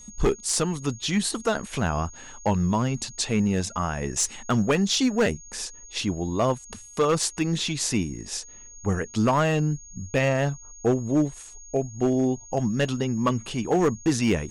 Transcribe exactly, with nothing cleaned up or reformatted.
put some of the juice of that flower on my Titania's eyes, and when she wakes, she will love the first thing she sees, were it lion, bear, or wolf, or bull, or meddling monkey, or a busy ape.